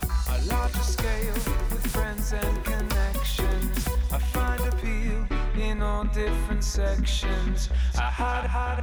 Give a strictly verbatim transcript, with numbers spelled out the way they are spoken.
A larger scale with friends and connections. I find appeal in all different sections. I hide, hide.